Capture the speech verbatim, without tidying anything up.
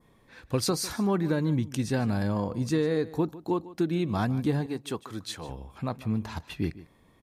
벌써 삼월이라니 믿기지 않아요. 이제 곧 꽃들이 만개하겠죠. 그렇죠. 하나 피면 다 피겠